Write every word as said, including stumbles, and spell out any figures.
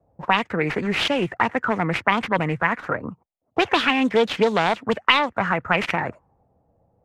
Factories that use safe, ethical, and responsible manufacturing. Get the high-end goods you'll love without the high price tag.